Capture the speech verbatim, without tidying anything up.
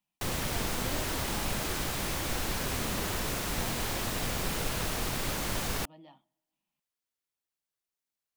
Treballar.